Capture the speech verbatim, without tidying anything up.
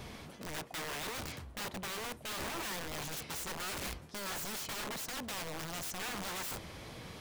Portugal não tem, mas a gente percebeu que existe algo saudável em relação ao rosto.